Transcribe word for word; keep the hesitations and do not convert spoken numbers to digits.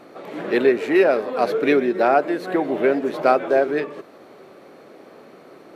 eleger as prioridades que o governo do Estado deve